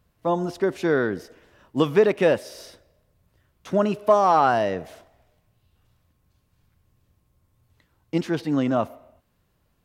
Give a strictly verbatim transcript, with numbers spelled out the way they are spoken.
from the Scriptures. Leviticus twenty-five. Interestingly enough,